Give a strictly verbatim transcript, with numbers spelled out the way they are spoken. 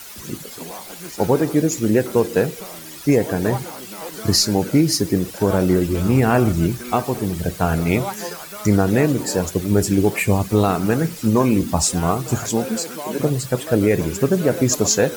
Οπότε ο κύριος Βιλιέτ τότε τι έκανε? Χρησιμοποίησε την κοραλιογενή άλγη από την Βρετάνη, την ανέμειξε, ας το πούμε έτσι λίγο πιο απλά, με ένα κοινό λίπασμα και χρησιμοποίησε σε κάποιες καλλιέργειες. Τότε διαπίστωσε